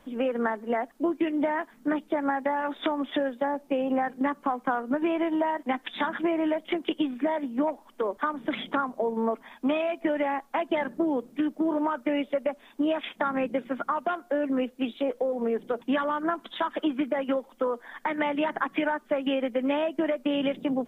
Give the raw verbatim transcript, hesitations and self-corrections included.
vermədilər. Bugün də məhkəmədə son sözdə deyirlər, nə paltarını verirlər, nə bıçaq verirlər, çünki izlər yoxdur. Hamısı ştam olunur. Nəyə görə? Əgər bu qurma döysə də niyə ştam edirsiniz? Adam ölməyib, bir şey olmayıbdır. Yalandan bıçaq izi də yoxdur. Əməliyyat, operasiya yeridir. Nəyə görə deyilir ki, bu